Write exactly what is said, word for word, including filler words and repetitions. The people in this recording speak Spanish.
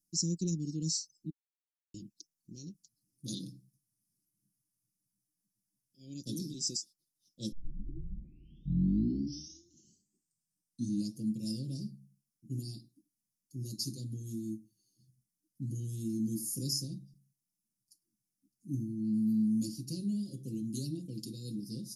y se ve que las verduras bien, ¿vale? Vale. Ahora cuando me dices... Okay. La compradora, una, una chica muy, muy, muy fresa, mmm, mexicana o colombiana, cualquiera de los dos,